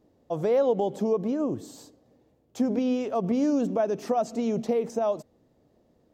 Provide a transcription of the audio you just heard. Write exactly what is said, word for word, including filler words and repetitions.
available to abuse, to be abused by the trustee who takes out